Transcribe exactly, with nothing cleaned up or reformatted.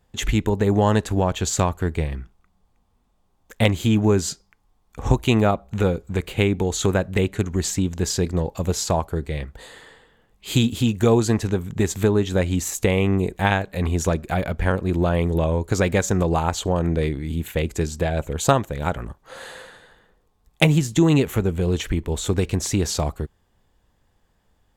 people, they wanted to watch a soccer game. And he was hooking up the, the cable so that they could receive the signal of a soccer game. He he goes into the this village that he's staying at, and he's like I, apparently laying low, because I guess in the last one they he faked his death or something. I don't know. And he's doing it for the village people so they can see a soccer.